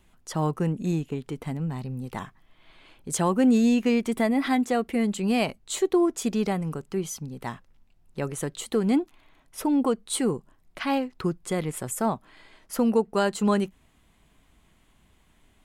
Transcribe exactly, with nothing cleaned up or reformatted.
적은 이익을 뜻하는 말입니다. 적은 이익을 뜻하는 한자어 표현 중에 추도질이라는 것도 있습니다. 여기서 추도는 송곳추, 칼, 도자를 써서 송곳과 주머니